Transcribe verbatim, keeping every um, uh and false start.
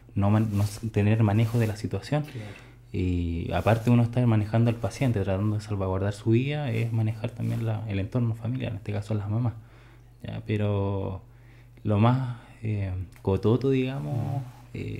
no, man, no tener manejo de la situación. Claro. Y aparte uno está manejando al paciente, tratando de salvaguardar su vida, es manejar también la, el entorno familiar, en este caso las mamás. ¿Ya? Pero lo más eh, cototo, digamos, eh,